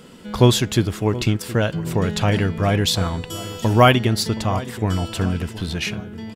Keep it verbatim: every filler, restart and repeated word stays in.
closer to the fourteenth fret for a tighter, brighter sound, or right against the top for an alternative position.